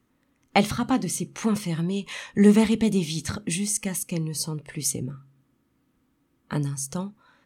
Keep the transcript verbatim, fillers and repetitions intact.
Elle frappa de ses poings fermés le verre épais des vitres jusqu'à ce qu'elle ne sente plus ses mains. Un instant,